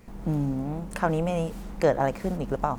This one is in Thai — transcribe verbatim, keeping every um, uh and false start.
อืมคราวนี้ไม่เกิดอะไรขึ้นอีกหรือเปล่า